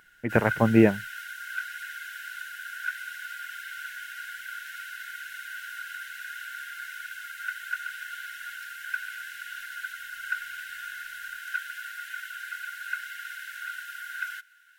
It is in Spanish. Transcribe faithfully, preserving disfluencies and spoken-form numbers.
Y te respondían.